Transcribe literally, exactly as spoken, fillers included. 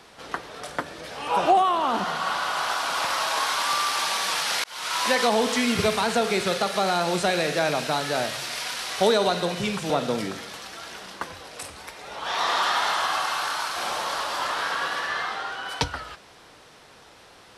哇！一個好專業嘅反手技術得分啊，好犀利真係林丹真係，好有運動天賦運動員。